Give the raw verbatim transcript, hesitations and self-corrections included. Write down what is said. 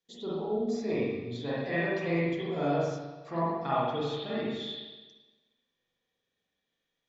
of all things that ever came to Earth from outer space.